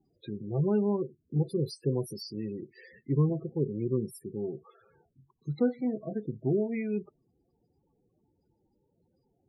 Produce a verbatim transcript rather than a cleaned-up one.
という名前はもちろん知ってますし、いろんなところで見るんですけど、具体的にあれってどういう